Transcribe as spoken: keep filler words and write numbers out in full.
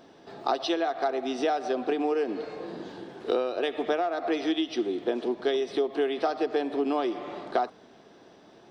acelea care vizează, în primul rând, recuperarea prejudiciului, pentru că este o prioritate pentru noi ca